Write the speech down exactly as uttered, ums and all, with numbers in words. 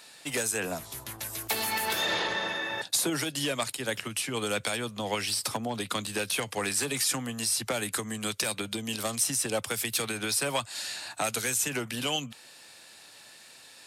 Gazelle. Ce jeudi a marqué la clôture de la période d'enregistrement des candidatures pour les élections municipales et communautaires de deux mille vingt-six et la préfecture des Deux-Sèvres a dressé le bilan